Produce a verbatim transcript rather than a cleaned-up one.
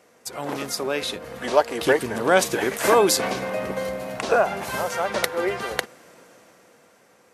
its own insulation, Be lucky you keeping break the rest of it frozen. Ugh, no, it's not going to go easily.